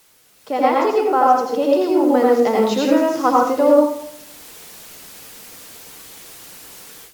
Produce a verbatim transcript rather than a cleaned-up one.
Can I take a bus to K K Women's and Children's Hospital?